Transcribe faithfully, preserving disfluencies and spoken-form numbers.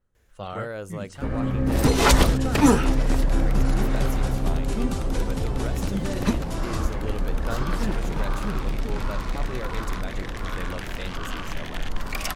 far. Whereas like The Walking Dead, that seems fine, but the rest of it is a little bit dumb. Especially got two people that probably are into magic because they love fantasy so much.